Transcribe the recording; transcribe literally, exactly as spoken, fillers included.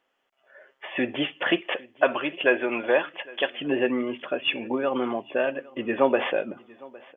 Ce district abrite la zone verte, quartier des administrations gouvernementales et des ambassades.